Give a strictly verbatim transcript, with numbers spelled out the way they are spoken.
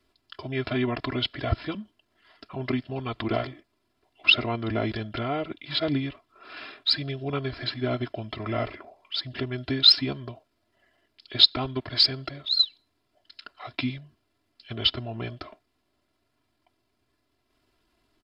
Comienza a llevar tu respiración a un ritmo natural, observando el aire entrar y salir sin ninguna necesidad de controlarlo, simplemente siendo, estando presentes aquí, en este momento.